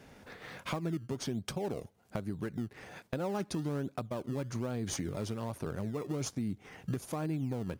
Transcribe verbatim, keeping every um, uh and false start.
How many books in total have you written? And I'd like to learn about what drives you as an author and what was the defining moment